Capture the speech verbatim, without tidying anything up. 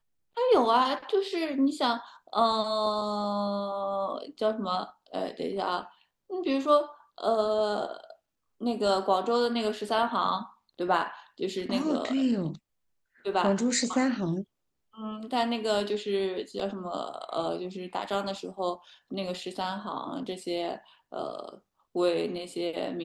它有啊，就是你想，呃，叫什么？呃，等一下啊，你比如说，呃，那个广州的那个十三行，对吧？就是那哦，个，对哦，对吧？广州十三行。嗯，它那个就是叫什么？呃，就是打仗的时候，那个十三行这些，呃，为那些